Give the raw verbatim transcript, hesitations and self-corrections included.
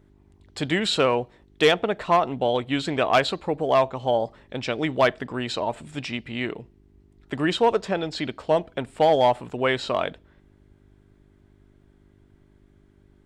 To do so, dampen a cotton ball using the isopropyl alcohol and gently wipe the grease off of the G P U. The grease will have a tendency to clump and fall off of the wayside.